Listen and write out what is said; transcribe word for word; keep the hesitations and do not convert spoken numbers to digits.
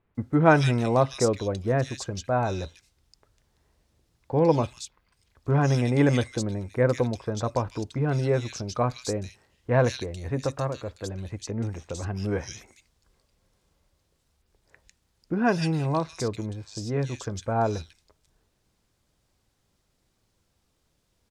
Pyhän hengen laskeutuvan Jeesuksen päälle. Kolmas Pyhän hengen ilmestyminen kertomukseen tapahtuu pian Jeesuksen kasteen jälkeen, ja sitä tarkastelemme sitten yhdessä vähän myöhemmin. Pyhän hengen laskeutumisessa Jeesuksen päälle